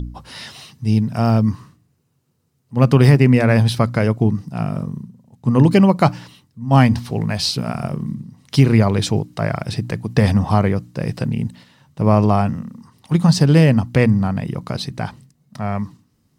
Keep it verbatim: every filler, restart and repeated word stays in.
Niin ähm, mulla tuli heti mieleen esimerkiksi vaikka joku, äh, kun on lukenut vaikka mindfulness-kirjallisuutta ja sitten kun tehnyt harjoitteita, niin tavallaan, olikohan se Leena Pennanen, joka sitä ähm,